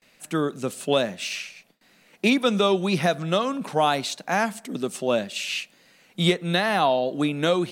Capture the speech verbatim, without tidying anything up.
after the flesh. Even though we have known Christ after the flesh, yet now we know